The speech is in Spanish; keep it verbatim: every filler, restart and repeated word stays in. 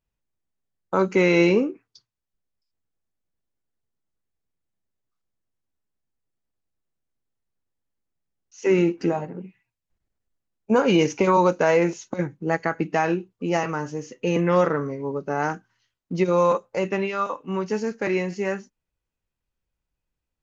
Ok. Sí, claro. No, y es que Bogotá es, bueno, la capital y además es enorme. Bogotá, yo he tenido muchas experiencias.